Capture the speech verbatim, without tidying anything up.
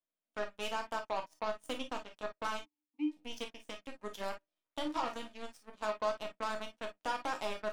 From Vedanta Foxconn semiconductor plant, which B J P sent to Gujarat, ten thousand youths would have got employment from Tata Air